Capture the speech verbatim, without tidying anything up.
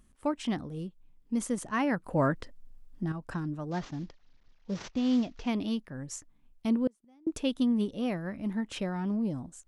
Fortunately, Missus Eyrecourt, now convalescent, was staying at Ten Acres, and was then taking the air in her chair on wheels.